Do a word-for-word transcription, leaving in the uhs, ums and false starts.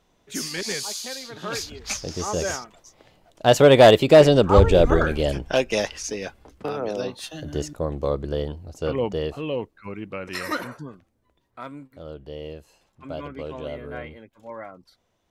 Two minutes. I can't even hurt you. Calm down. I swear to God, if you guys are in the blowjob room again. Okay, see ya. Barbulation. Discord Barbulation. What's up, hello, Dave? Hello, Cody, by the ocean. I'm. Hello, Dave. I'm by the blowjob room. In a couple rounds.